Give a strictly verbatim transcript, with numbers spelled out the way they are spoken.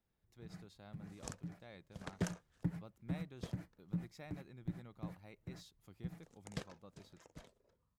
twist tussen hem en die autoriteiten. Maar wat mij dus, wat ik zei net in het begin ook al, hij is vergiftigd, of in ieder geval dat is het